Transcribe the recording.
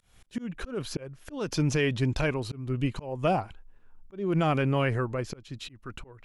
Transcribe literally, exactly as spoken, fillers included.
Jude could have said Phillinson's age entitles him to be called that, but he would not annoy her by such a cheap retort.